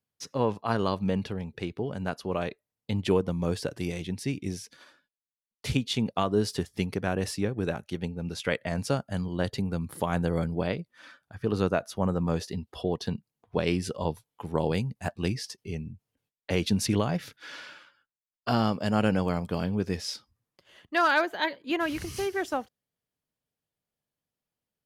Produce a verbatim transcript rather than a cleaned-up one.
of I love mentoring people, and that's what I enjoyed the most at the agency, is teaching others to think about S E O without giving them the straight answer and letting them find their own way. I feel as though that's one of the most important ways of growing, at least in agency life. Um, and I don't know where I'm going with this. No, I was, I, you know, you can save yourself